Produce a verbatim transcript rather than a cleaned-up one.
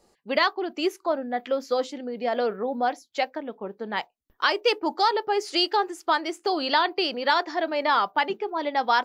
విడాకులు తీసుకోనున్నట్లు సోషల్ మీడియాలో రూమర్స్ చక్కర్లు కొడుతున్నాయి. అయితే పుకార్లపై శ్రీకాంత్ స్పందిస్తూ ఇలాంటి నిరాధారమైన పనికిమాలిన వార్త